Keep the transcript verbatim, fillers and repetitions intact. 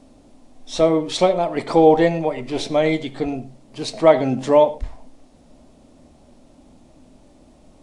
So select that recording, what you've just made. You can just drag and drop